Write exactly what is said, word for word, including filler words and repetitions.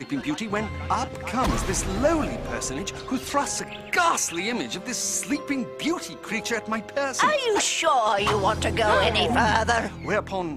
Sleeping Beauty when up comes this lowly personage who thrusts a ghastly image of this Sleeping Beauty creature at my person. Are you sure you want to go any further? Whereupon